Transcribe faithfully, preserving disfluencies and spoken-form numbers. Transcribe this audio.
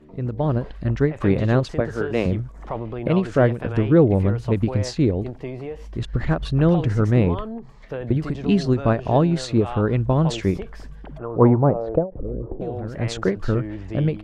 In the bonnet and drapery announced by her name, any fragment of the real woman may be concealed, is perhaps known to her maid, but you could easily buy all you see of her in Bond Street, or you might scalp her and scrape her and make